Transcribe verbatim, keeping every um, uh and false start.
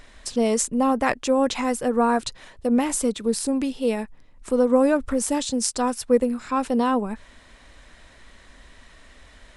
This, now that George has arrived, the message will soon be here, for the royal procession starts within half an hour.